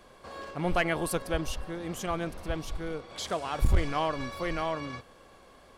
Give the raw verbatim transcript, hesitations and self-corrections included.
A montanha russa que tivemos que, emocionalmente, que tivemos que, que escalar foi enorme, foi enorme.